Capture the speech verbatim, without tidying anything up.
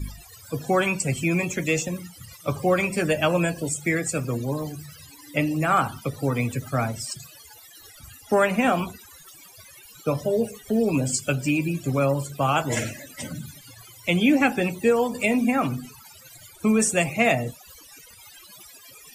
according to human tradition, according to the elemental spirits of the world, and not according to Christ. For in him, the whole fullness of deity dwells bodily, and you have been filled in him, who is the head,